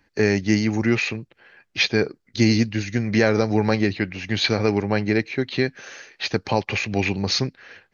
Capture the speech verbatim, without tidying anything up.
E, geyiği vuruyorsun. İşte geyiği düzgün bir yerden vurman gerekiyor. Düzgün silahla vurman gerekiyor ki işte paltosu bozulmasın.